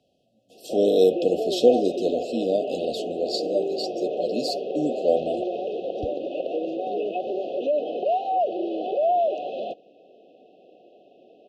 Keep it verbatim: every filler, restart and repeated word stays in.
Fue profesor de teología en las universidades de París y Roma.